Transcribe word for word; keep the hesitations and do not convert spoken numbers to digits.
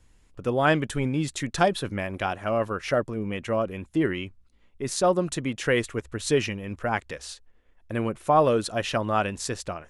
But the line between these two types of mangot, however sharply we may draw it in theory, is seldom to be traced with precision in practice, and in what follows I shall not insist on it.